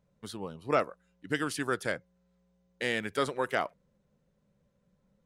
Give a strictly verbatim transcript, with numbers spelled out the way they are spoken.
Williams, whatever. You pick a receiver at ten, and it doesn't work out.